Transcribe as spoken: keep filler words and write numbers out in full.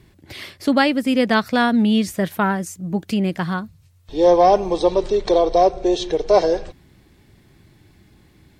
सूबाई वजीर दाखिला मीर सरफराज बुगटी ने कहा, यह ऐवान मुज़म्मती करारदाद पेश करता है